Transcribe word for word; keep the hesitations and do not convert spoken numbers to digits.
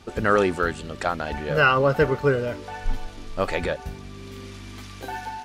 an early version of Kanai Joe. No, I think we're clear there. Okay, good.